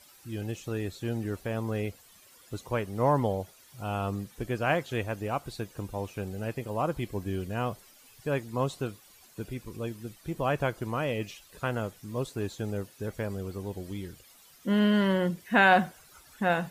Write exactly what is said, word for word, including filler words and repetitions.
you initially assumed your family was quite normal, um, because I actually had the opposite compulsion, and I think a lot of people do. Now, I feel like most of the people, like the people I talk to my age, kind of mostly assume their their family was a little weird. Mm, huh, huh.